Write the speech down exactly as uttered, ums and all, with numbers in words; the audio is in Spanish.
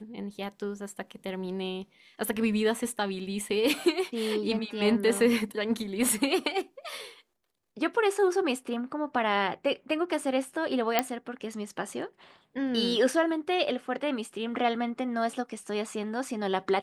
en hiatus hasta que termine, hasta que mi vida se estabilice Sí, y mi mente entiendo. se tranquilice. Yo por eso uso mi stream como para... te- tengo que hacer esto y lo voy a hacer porque es mi espacio. Mm, Y usualmente el fuerte de mi stream realmente no es lo que estoy haciendo, sino la plática